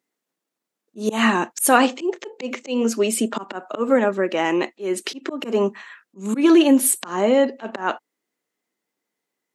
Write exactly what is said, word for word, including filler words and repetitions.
Yeah. So I think the big things we see pop up over and over again is people getting really inspired about